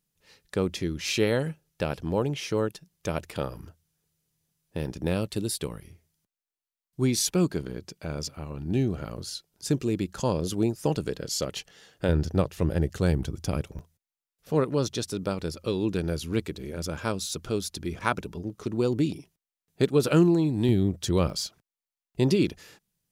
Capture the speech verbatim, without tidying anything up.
Go to share dot morning short dot com. And now to the story. We spoke of it as our new house simply because we thought of it as such, and not from any claim to the title. For it was just about as old and as rickety as a house supposed to be habitable could well be. It was only new to us. Indeed,